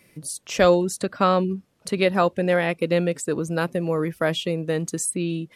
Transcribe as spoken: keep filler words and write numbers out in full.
chose to come to get help in their academics. It was nothing more refreshing than to see